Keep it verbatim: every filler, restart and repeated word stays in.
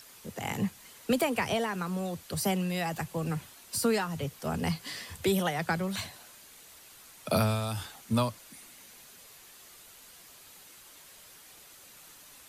Mitenkä elämä muuttui sen myötä, kun sujahdit tuonne Pihlajakadulle? Öö, no,